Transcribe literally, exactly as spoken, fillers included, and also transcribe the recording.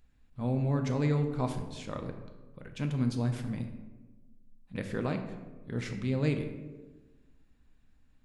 No more jolly old coffins, Charlotte, but a gentleman's life for me. And if you're like, yours shall be a lady.